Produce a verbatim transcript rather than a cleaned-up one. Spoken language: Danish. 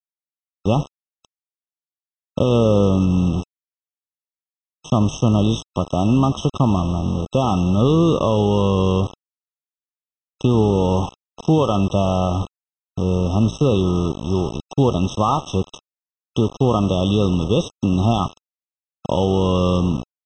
Ja. Øhm, som journalist fra Danmark, så kommer man jo derned, og øh, det er jo Kurderne, der øh, han sidder jo, jo i Kurdernes varetægt. Det er jo Kurderne, der er allieret med Vesten her, og øh,